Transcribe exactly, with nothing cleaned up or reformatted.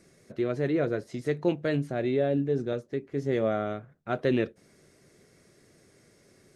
alternativa sería, o sea, sí se compensaría el desgaste que se va a tener